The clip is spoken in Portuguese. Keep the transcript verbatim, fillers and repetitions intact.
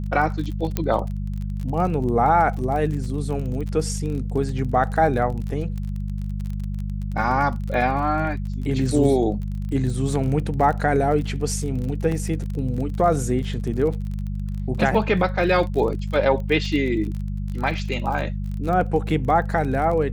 pratos de Portugal. Mano, lá, lá eles usam muito, assim, coisa de bacalhau, não tem? Ah, é ah, tipo... Eles, usam, eles usam muito bacalhau e, tipo assim, muita receita com muito azeite, entendeu? O que é porque bacalhau, pô, tipo, é o peixe que mais tem lá, é? Não, é porque bacalhau é,